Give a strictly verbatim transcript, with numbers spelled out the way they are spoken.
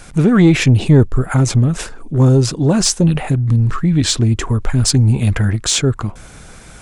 The variation here per azimuth was less than it had been previously to our passing the Antarctic Circle.